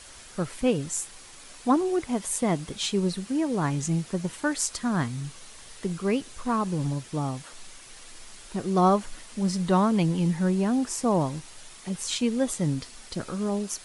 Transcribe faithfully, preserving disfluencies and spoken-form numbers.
Her face, one would have said that she was realizing for the first time the great problem of love, that love was dawning in her young soul as she listened to Earl's